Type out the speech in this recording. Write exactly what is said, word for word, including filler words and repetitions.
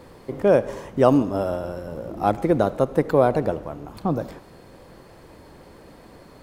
එක යම් ආර්ථික දත්තත් එක්ක ඔයාට ගලපන්න. හොඳයි.